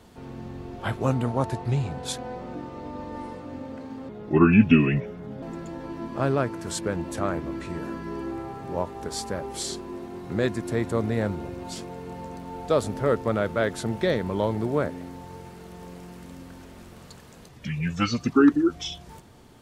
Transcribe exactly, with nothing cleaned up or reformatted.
I wonder what it means. What are you doing? I like to spend time up here. Walk the steps. Meditate on the emblems. Doesn't hurt when I bag some game along the way. Do you visit the Greybeards?